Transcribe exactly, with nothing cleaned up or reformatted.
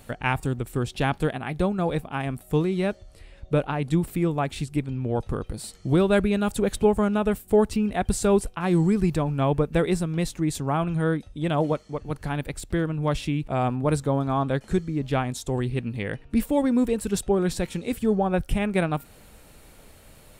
after the first chapter, and I don't know if I am fully yet, but I do feel like she's given more purpose. Will there be enough to explore for another fourteen episodes? I really don't know, but there is a mystery surrounding her. You know, what what, what kind of experiment was she? Um, what is going on? There could be a giant story hidden here. Before we move into the spoiler section, if you're one that can get enough...